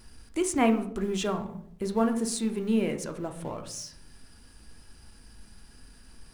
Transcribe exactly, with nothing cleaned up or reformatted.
This name of Brujon is one of the souvenirs of La Force.